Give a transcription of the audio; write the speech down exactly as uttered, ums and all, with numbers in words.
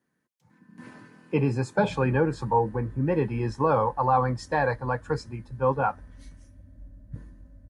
It is especially noticeable when humidity is low, allowing static electricity to build up.